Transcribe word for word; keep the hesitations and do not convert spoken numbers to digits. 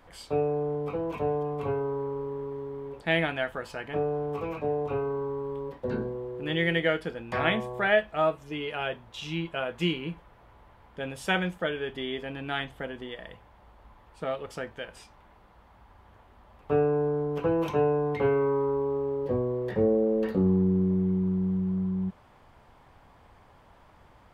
Hang on there for a second. And then you're going to go to the ninth fret of the uh, G, uh, D, then the seventh fret of the D, then the ninth fret of the A. So it looks like this.